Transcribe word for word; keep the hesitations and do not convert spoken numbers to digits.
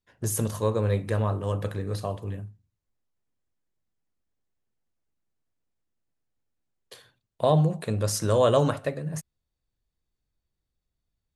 لسه متخرجة من الجامعة، اللي هو البكالوريوس على طول يعني. اه ممكن، بس اللي هو لو محتاجة ناس.